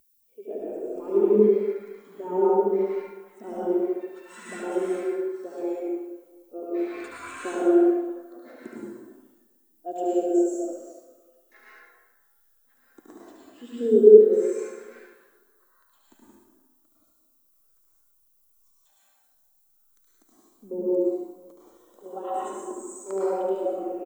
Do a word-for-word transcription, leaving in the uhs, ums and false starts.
So that's winding, down, side, down, side, up, side. That's what it is. Just do this. Boom. Glasses slide down.